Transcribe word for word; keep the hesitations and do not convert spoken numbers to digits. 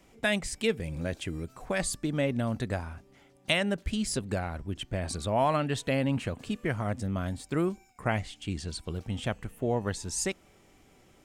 thanksgiving, let your requests be made known to God. And the peace of God, which passes all understanding, shall keep your hearts and minds through Christ Jesus. Philippians chapter four, verses six